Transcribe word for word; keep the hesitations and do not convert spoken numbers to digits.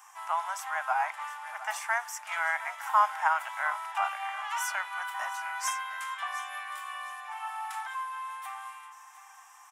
boneless ribeye with a shrimp skewer and compound herb butter, served with veggies.